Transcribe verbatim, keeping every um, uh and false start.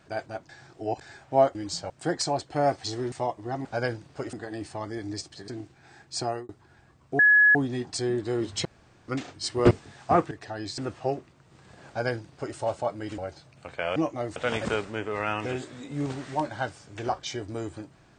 that, that, or right yourself. For exercise purposes, we haven't, and then put your finger any farther in this position. So all, all you need to do is check, swerve, open the case in the port, and then put your firefight medium wide. Okay, I, not I don't need to move it around. You won't have the luxury of movement